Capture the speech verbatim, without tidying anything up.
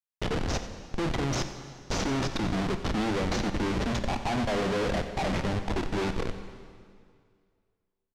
Putin seems to be the key when situations are unbearable at Patreon Code Waiver.